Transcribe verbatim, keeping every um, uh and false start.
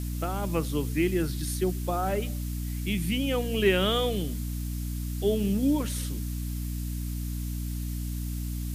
Estava as ovelhas de seu pai, e vinha um leão ou um urso